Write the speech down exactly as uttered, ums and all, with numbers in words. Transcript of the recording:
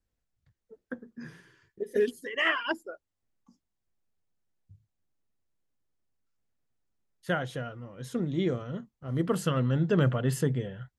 Es el Serasa. Ya, ya, no, es un lío, ¿eh? A mí personalmente me parece que